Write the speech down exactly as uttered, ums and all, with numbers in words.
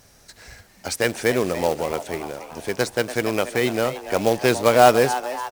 Estem fent una molt bona feina. De fet, estem fent una feina que moltes vegades